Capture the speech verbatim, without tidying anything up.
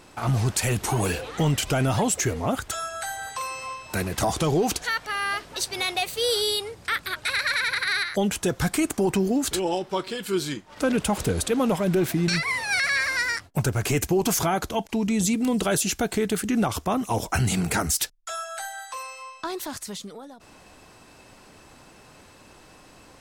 Am Hotelpool. Und deine Haustür macht? Deine Tochter ruft? Papa, ich bin ein Delfin. Ah, ah, ah. Und der Paketbote ruft? Ja, Paket für Sie. Deine Tochter ist immer noch ein Delfin. Ah. Und der Paketbote fragt, ob du die siebenunddreißig Pakete für die Nachbarn auch annehmen kannst. Einfach zwischen Urlaub...